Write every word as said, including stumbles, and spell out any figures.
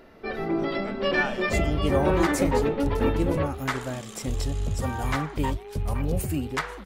She can get all the attention. Don't give her my undivided attention. Some long dick. I'm gonna feed her.